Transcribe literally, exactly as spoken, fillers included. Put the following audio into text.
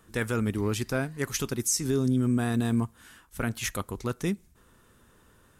To je velmi důležité, jakožto tady civilním jménem Františka Kotlety.